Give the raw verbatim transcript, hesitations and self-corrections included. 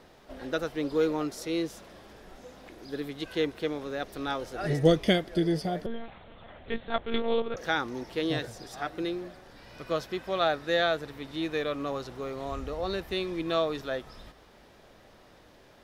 And that has been going on since the refugee camp came over there up to now. What camp did this happen? It's happening all over the camp. In Kenya, okay. it's, it's happening because people are there as refugees, they don't know what's going on. The only thing we know is like